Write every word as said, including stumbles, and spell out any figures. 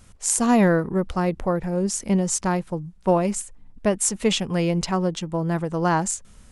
"Sire," replied Porthos in a stifled voice, but sufficiently intelligible nevertheless,